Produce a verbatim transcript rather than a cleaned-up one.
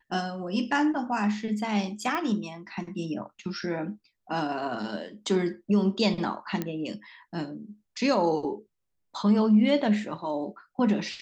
呃，我一般的话是在家里面看电影，就是呃，就是用电脑看电影。嗯、只有朋友约的时候，或者是